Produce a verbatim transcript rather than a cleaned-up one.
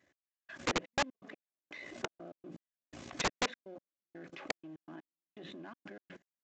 But if you look at uh, fiscal year twenty-nine, which is not very